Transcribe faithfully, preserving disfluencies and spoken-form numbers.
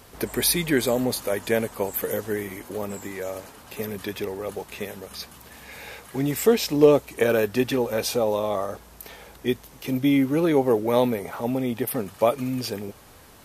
The procedure is almost identical for every one of the uh, Canon Digital Rebel cameras. When you first look at a digital S L R, it can be really overwhelming how many different buttons and